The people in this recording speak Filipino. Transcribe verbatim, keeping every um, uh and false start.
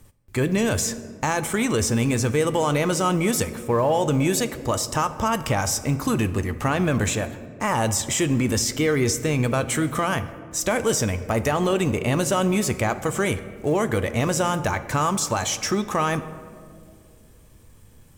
Good news. Ad-free listening is available on Amazon Music for all the music plus top podcasts included with your Prime membership. Ads shouldn't be the scariest thing about true crime. Start listening by downloading the Amazon Music app for free or go to amazon dot com slash true crime.